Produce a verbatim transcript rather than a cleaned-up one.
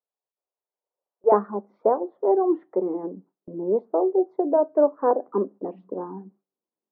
Hja hat sels wer omskreaun, meastal lit se dat troch har amtners dwaan.